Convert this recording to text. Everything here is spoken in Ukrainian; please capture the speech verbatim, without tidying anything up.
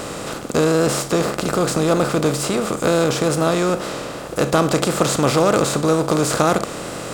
з тих кількох знайомих видавців, що я знаю, там такі форс-мажори, особливо коли з Харкова.